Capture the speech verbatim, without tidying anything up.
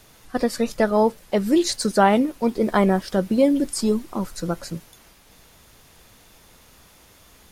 hat das Recht darauf, erwünscht zu sein und in einer stabilen Beziehung aufzuwachsen.